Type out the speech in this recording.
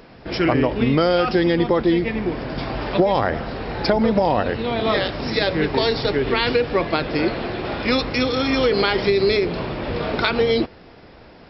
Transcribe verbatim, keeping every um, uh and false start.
I'm not murdering anybody. Why? Tell me why. Yes, yes, because it's a private property. You, you, you imagine me coming in.